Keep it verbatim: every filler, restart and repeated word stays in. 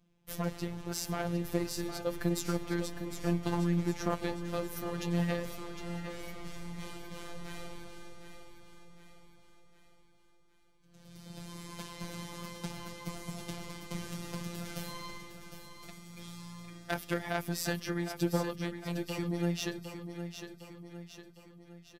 reflecting the smiling faces of constructors and blowing the trumpet of forging ahead. After half a century's development and accumulation, accumulation, accumulation, accumulation.